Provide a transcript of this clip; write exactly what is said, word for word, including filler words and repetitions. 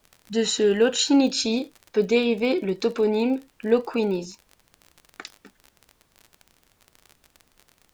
De ce Locinici peut dériver le toponyme Locquenise.